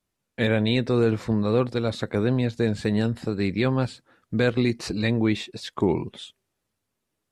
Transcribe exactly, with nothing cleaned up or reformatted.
Era nieto del fundador de las academias de enseñanza de idiomas Berlitz Language Schools.